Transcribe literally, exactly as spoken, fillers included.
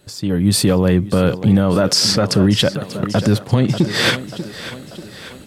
C or U C L A, but you know that's that's a reach at, at this point.